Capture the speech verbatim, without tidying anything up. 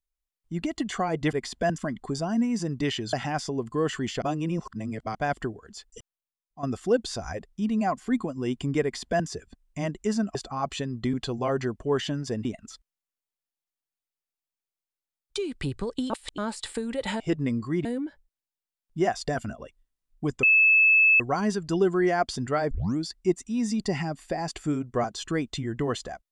You get to try different expensive cuisines and dishes, the hassle of grocery shopping afterwards. On the flip side, eating out frequently can get expensive and isn't an option due to larger portions and ends. Do people eat fast food at home? Hidden ingredient? Yes, definitely. With the rise of delivery apps and drive-thrus, it's easy to have fast food brought straight to your doorstep.